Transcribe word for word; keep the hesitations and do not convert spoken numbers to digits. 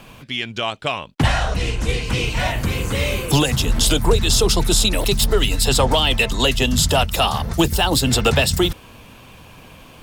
Champion dot com. Legends, the greatest social casino experience, has arrived at Legends dot com with thousands of the best free